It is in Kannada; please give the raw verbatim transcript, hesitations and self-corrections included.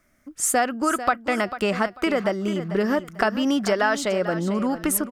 ಸರ್ಗುರ್ ಪಟ್ಟಣಕ್ಕೆ ಹತ್ತಿರದಲ್ಲಿ ಬೃಹತ್ ಕಬಿನಿ ಜಲಾಶಯವನ್ನು ರೂಪಿಸುತ್ತದೆ.